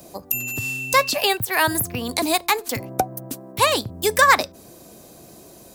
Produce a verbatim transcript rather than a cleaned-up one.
Touch your answer on the screen and hit enter. Hey, you got it!